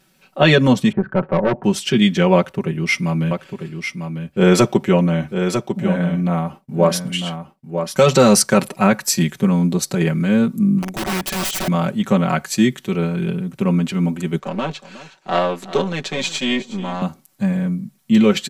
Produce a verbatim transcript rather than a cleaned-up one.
A jedną z nich jest karta Opus, czyli dzieła, które już mamy, które już mamy zakupione, zakupione na własność. Na własność. Każda z kart akcji, którą dostajemy, w górnej części ma ikonę akcji, które, którą będziemy mogli wykonać, a w dolnej części ma ilość